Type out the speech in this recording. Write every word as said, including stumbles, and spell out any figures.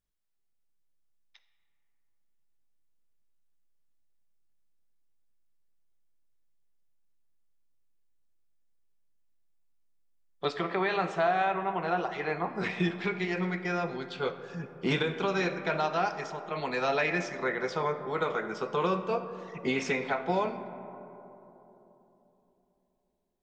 Pues creo que voy a lanzar una moneda al aire, ¿no? Yo creo que ya no me queda mucho. Y dentro de Canadá es otra moneda al aire si regreso a Vancouver o regreso a Toronto. Y si en Japón